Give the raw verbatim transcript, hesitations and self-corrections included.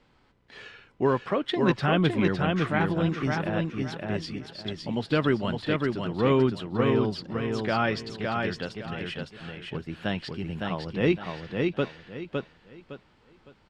We're approaching We're the time approaching of year when traveling, traveling is at its busiest. busiest. Almost everyone Almost takes everyone to the roads, the rails, rails, skies to skies to their destination for the Thanksgiving holiday. holiday. But, but, but